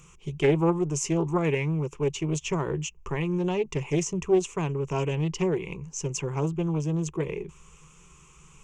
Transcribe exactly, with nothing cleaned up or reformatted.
He gave over the sealed writing with which he was charged, praying the knight to hasten to his friend without any tarrying, since her husband was in his grave.